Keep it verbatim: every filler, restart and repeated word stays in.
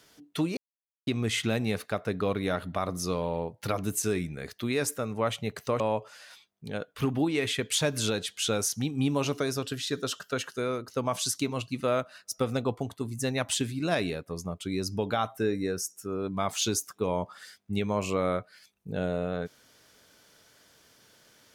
tu jest takie myślenie w kategoriach bardzo tradycyjnych. Tu jest ten właśnie ktoś, kto próbuje się przedrzeć przez, mimo że to jest oczywiście też ktoś, kto, kto ma wszystkie możliwe z pewnego punktu widzenia przywileje, to znaczy jest bogaty, jest, ma wszystko, nie może...